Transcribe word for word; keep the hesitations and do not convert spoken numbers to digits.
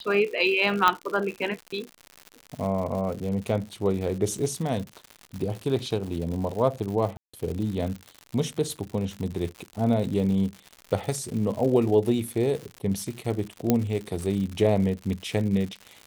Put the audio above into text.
شوية أيام على الفضا اللي كانت فيه. آه آه يعني كانت شوي هاي. بس اسمعي، بدي أحكي لك شغلي. يعني مرات الواحد فعليا مش بس بكونش مدرك. أنا يعني بحس إنه أول وظيفة بتمسكها بتكون هيك زي جامد متشنج،